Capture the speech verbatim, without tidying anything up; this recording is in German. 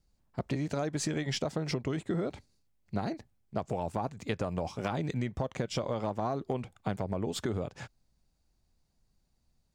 Habt ihr die drei bisherigen Staffeln schon durchgehört? Nein? Na, worauf wartet ihr dann noch? Rein in den Podcatcher eurer Wahl und einfach mal losgehört.